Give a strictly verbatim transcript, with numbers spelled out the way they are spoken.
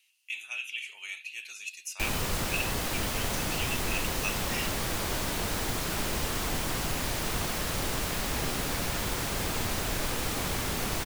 Inhaltlich orientierte sich die Zeitungswelle